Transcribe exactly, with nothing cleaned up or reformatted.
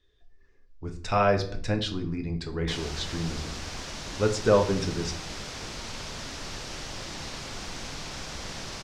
with ties potentially leading to racial extremism. Let's delve into this